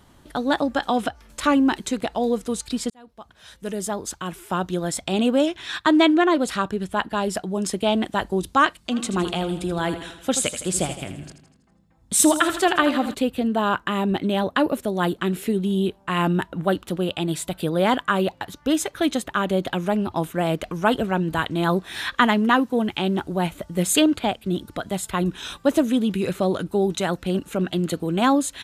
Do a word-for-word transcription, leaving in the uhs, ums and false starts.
A little bit of time to get all of those creases out, but the results are fabulous anyway. And then when I was happy with that, guys, once again, that goes back into my L E D light for sixty seconds. So after I have taken that um, nail out of the light and fully um, wiped away any sticky layer, I basically just added a ring of red right around that nail, and I'm now going in with the same technique, but this time with a really beautiful gold gel paint from Indigo Nails.